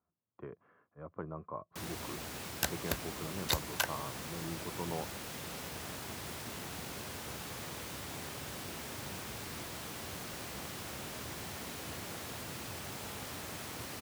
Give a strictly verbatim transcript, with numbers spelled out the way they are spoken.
て、やっぱりなんかすごく素敵な曲だね、バンドさんの言うことの